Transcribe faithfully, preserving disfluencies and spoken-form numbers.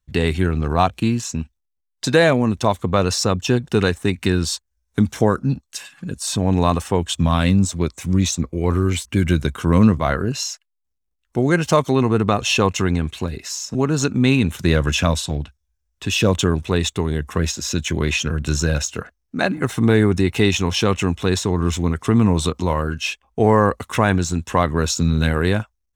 day here in the Rockies. And today I want to talk about a subject that I think is important. It's on a lot of folks' minds with recent orders due to the coronavirus. But we're going to talk a little bit about sheltering in place. What does it mean for the average household to shelter in place during a crisis situation or a disaster? Many are familiar with the occasional shelter in place orders when a criminal is at large or a crime is in progress in an area.